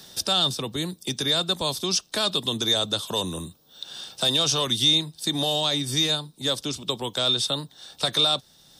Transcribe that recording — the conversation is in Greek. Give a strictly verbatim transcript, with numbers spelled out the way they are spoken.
Εφτά άνθρωποι, οι τριάντα από αυτούς κάτω των τριάντα χρόνων. Θα νιώσω οργή, θυμό, αηδία για αυτούς που το προκάλεσαν. Θα κλάψω